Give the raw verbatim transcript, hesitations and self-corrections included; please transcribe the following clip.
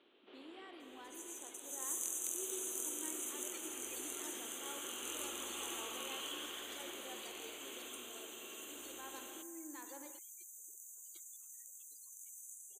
बे आरिमुआरि बेसादफोरा गिबि संनाय आरो थैनायनि आरजाथाव सरासनस्रा दावबायारि रायजो राजाखौ फेजेनहोनो बेसेबा बांसिन नाजानाय